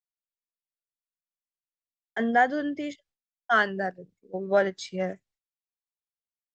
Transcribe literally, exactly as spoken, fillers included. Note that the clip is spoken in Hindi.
अंधाधुन थी। हाँ अंधाधुन थी, वो बहुत अच्छी है।